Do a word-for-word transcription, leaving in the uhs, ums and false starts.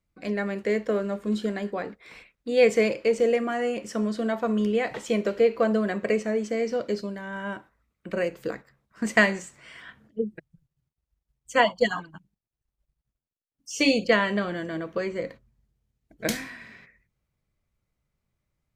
En la mente de todos no funciona igual. Y ese, ese lema de somos una familia, siento que cuando una empresa dice eso es una red flag. O sea, es, o sea, ya, sí, ya, no, no, no, no puede ser.